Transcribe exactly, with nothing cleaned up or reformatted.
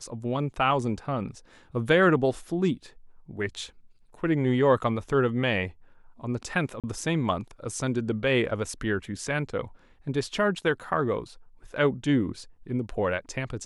of one thousand tons, a veritable fleet, which, quitting New York on the third of May, on the tenth of the same month ascended the Bay of Espiritu Santo and discharged their cargoes, without dues, in the port at Tampa